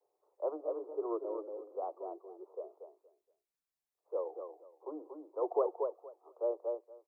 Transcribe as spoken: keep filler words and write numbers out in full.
Everything's going to remain exactly the same. So, please, no question, okay?